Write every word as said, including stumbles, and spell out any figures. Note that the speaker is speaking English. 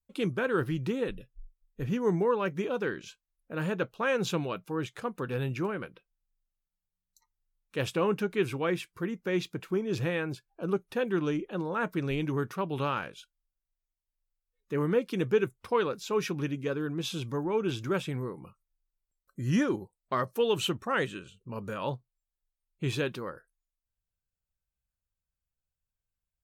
like him better if he did, if he were more like the others, and I had to plan somewhat for his comfort and enjoyment." Gaston took his wife's pretty face between his hands and looked tenderly and laughingly into her troubled eyes. They were making a bit of toilet sociably together in Missus Baroda's dressing room. "You are full of surprises, ma belle," he said to her.